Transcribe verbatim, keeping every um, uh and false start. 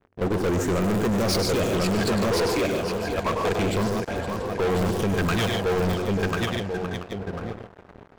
Luego, tradicionalmente no social, tradicionalmente no social, se llama Parkinson con gente mayor, con gente mayor, con gente mayor.